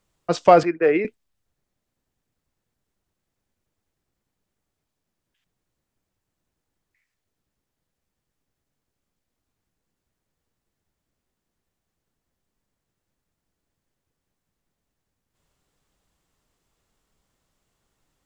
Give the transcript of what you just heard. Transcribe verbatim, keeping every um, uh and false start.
más fácil de ir.